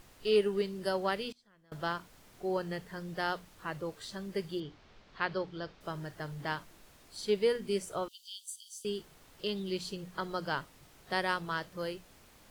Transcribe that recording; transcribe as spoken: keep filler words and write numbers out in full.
ꯑꯦꯔꯋꯤꯟꯒ ꯋꯥꯔꯤ ꯁꯥꯅꯕ ꯀꯣꯟꯅꯊꯪꯗ ꯐꯥꯗꯣꯛꯁꯪꯗꯒꯤ ꯊꯥꯗꯣꯛꯂꯛꯄ ꯃꯇꯝꯗ ꯁꯤꯚꯤꯜ ꯗꯤꯁꯑꯣꯕꯤꯗꯤꯌꯦꯟꯁ ꯑꯁꯤ ꯏꯪ ꯂꯤꯁꯤꯡ ꯑꯃꯒ ꯇꯔꯥꯃꯥꯊꯣꯢ